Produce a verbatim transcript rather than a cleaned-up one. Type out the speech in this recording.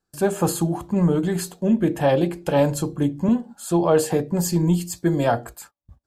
Gäste versuchten möglichst unbeteiligt dreinzublicken, so als hätten sie nichts bemerkt.